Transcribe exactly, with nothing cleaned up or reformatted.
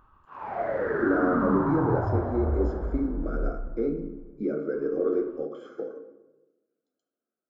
La mayoría de la serie es filmada en y alrededor de Oxford.